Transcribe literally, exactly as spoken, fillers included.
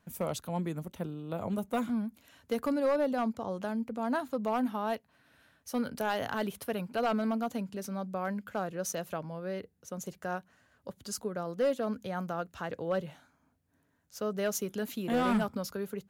før skal man begynne å fortelle om dette? Mm. Det kommer også veldig an på alderen til barna, for barn har, sånn, det er litt forenklet da, men man kan tenke litt sånn at barn klarer å se fremover sånn cirka opp til skolealder, sånn en dag per år. Så det å si til en fireåring ja. At nå skal vi flytte